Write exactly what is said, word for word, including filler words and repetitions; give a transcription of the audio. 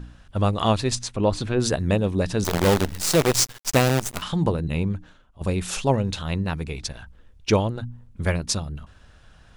Among artists, philosophers, and men of letters enrolled in his service stands the humbler name of a Florentine navigator, John Verrazzano.